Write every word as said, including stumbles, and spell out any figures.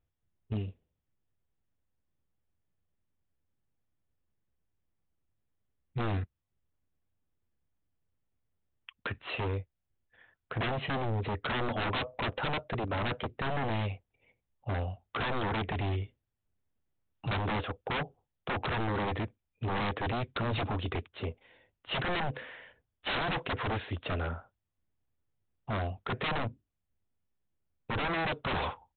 음, 음, 그치. 그 당시에는 이제 그런 억압과 탄압들이 많았기 때문에, 어, 그런 노래들이 만들어졌고, 또 그런 노래들, 노래들이 금지곡이 됐지. 지금은 자유롭게 부를 수 있잖아. 어, 그때는 노래는 것도